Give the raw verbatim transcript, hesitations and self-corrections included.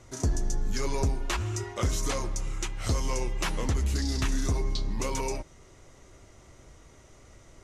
Yellow, iced out, hello, I'm the king of New York, mellow.